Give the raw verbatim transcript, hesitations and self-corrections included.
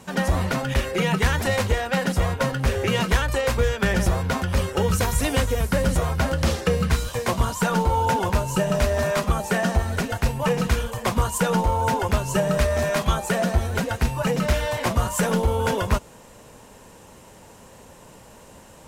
I can't take care of it. I can't take with me. Oh, sassy me can't take. Oh, myself, oh, myself, myself. Oh, myself, oh, myself, myself. Oh, myself, oh, myself.